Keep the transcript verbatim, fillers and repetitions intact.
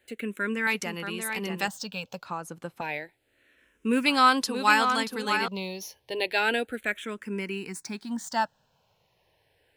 to confirm their identities confirm their and identi- investigate the cause of the fire. Moving on to wildlife-related wild- news, the Nagano Prefectural Committee is taking steps